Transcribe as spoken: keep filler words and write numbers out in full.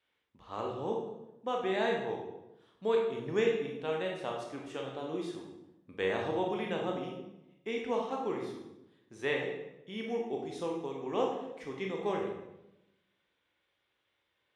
ভাল হওক বা বেয়াই হওক, মই এনুৱেল ইণ্টাৰনেট ছাবস্ক্ৰিপশ্যন এটা লৈছোঁ। বেয়া হ'ব বুলি নাভাবি এইটো আশা কৰিছোঁ যে ই মোৰ অফিচৰ কলবোৰত ক্ষতি নকৰে।